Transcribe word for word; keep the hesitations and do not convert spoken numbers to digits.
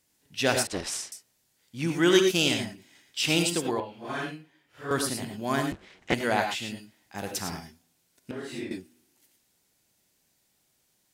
justice. You really can change the world one person and one interaction at a time. Number two.